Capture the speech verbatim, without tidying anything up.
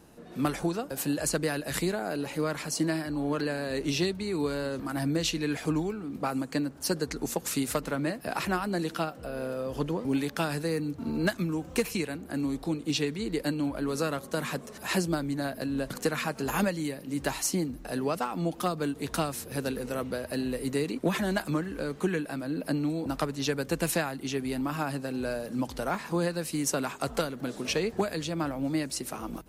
ملحوظة في الأسابيع الأخيرة الحوار حسيناه أنه ولا إيجابي ومعناها ماشي للحلول بعد ما كانت سدت الأفق في فترة ما. احنا عندنا لقاء غدوة واللقاء هذا نأمل كثيرا أنه يكون إيجابي لأنه الوزارة اقترحت حزمة من الاقتراحات العملية لتحسين الوضع مقابل إيقاف هذا الإضراب الإداري، وإحنا نأمل كل الأمل أنه نقابة إجابة تتفاعل إيجابيا مع هذا المقترح، وهذا في صالح الطالب من كل شيء والجامعة العمومية بصفة عامة.